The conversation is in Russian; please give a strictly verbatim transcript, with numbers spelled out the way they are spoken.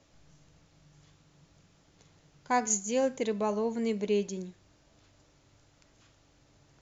как сделать рыболовный бредень